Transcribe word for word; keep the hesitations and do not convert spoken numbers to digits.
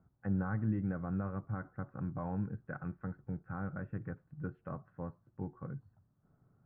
Ein nahegelegener Wandererparkplatz am Baum ist der Anfangspunkt zahlreicher Gäste des Staatsforsts Burgholz.